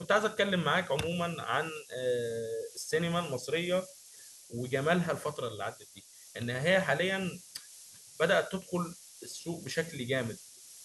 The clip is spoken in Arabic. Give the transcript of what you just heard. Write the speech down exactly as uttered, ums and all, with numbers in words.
كنت عايز اتكلم معاك عموما عن آه، السينما المصريه وجمالها الفتره اللي عدت دي، ان هي حاليا بدات تدخل السوق بشكل جامد.